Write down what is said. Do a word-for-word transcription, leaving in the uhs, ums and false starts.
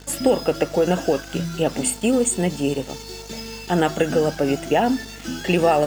восторг от такой находки и опустилась на дерево. Она прыгала по ветвям, клевала